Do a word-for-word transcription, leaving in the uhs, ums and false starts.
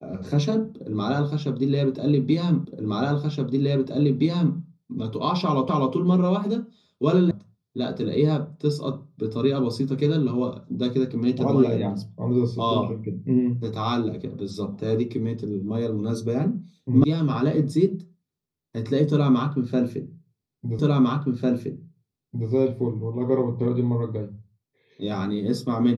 خشب، المعلقه الخشب دي اللي هي بتقلب بيها المعلقه الخشب دي اللي هي بتقلب بيها ما تقعش على طول على طول مره واحده، ولا لا, لا تلاقيها بتسقط بطريقه بسيطه كده، اللي هو ده كده كميه الميه تعلق يعني المناسبه. عامل زي السسبنشن اه كده. امم تتعلق كده بالظبط، هي دي كميه الميه المناسبه يعني. أمم. فيها معلقه زيت هتلاقيه طلع معاك مفلفل، ده طلع معاك مفلفل. ده زي الفل والله، جرب الطريقه دي المره الجايه. يعني اسمع مني.